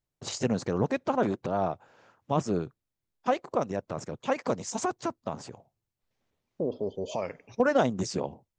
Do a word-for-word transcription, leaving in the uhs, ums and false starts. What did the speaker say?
してるんですけど、ロケット花火打ったら、まず、体育館でやったんですけど、体育館に刺さっちゃったんですよ。ほうほうほう、はい。取れないんですよ。